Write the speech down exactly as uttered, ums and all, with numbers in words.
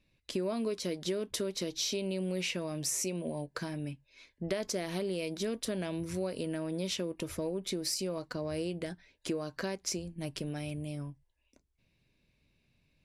Kiwango cha joto cha chini mwisho wa msimu wa ukame. Data ya hali ya joto na mvua inaonyesha utofauti usio wa kawaida kiwakati na kimaeneo.